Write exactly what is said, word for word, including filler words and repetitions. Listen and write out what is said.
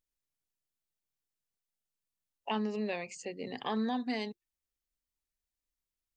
Anladım demek istediğini. Anlam yani